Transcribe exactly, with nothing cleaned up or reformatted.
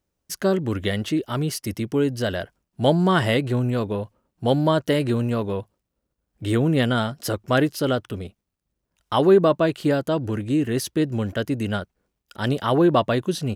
आयजकाल भुरग्यांची आमी स्थिती पळयत जाल्यार, मम्मा हें घेवन यो गो, मम्मा तें घेवन यो गो. घेवून येना, झक मारीत चलात तुमी. आवय बापायक हीं आतां भुरगीं रेस्पेद म्हणटा ती दिनात. आनी आवय बापायकूच न्ही